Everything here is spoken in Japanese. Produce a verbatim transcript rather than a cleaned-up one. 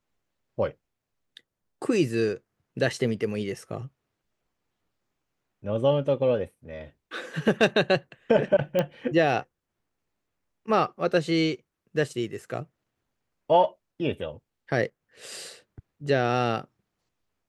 はい。クイズ出してみてもいいですか？ 望むところですね。じゃあ、まあ、私出していいですか？あ、いいですよ。はい。じゃあ、